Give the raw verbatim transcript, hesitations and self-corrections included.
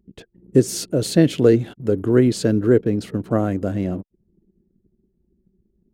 It's essentially the grease and drippings from frying the ham.